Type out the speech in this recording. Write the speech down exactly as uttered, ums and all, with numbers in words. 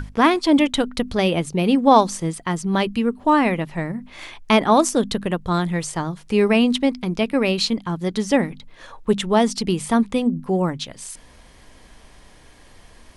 Blanche undertook to play as many waltzes as might be required of her, and also took it upon herself the arrangement and decoration of the dessert, which was to be something gorgeous.